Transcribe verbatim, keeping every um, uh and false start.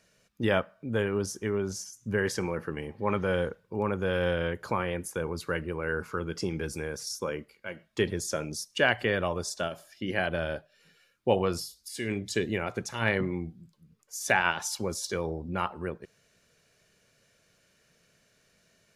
Yeah, it was it was very similar for me. One of the one of the clients that was regular for the team business, like I did his son's jacket, all this stuff. He had a what was soon to, you know, at the time, SaaS was still not really